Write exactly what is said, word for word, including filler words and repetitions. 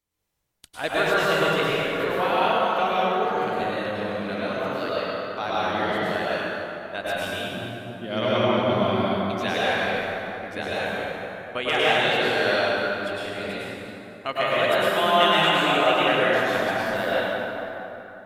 I personally have been taking it for a while, got out of work, and then doing another for like five years, but that's me. Yeah, I don't want to know that. Exactly. Exactly. But yeah, yeah those are the two things. Okay, let's move on now.